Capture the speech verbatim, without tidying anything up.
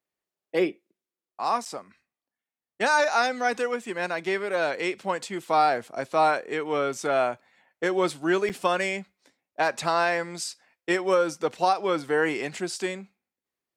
Eight. Awesome. Yeah, I, I'm right there with you, man. I gave it a eight point two five. I thought it was uh, it was really funny at times. It was the plot was very interesting.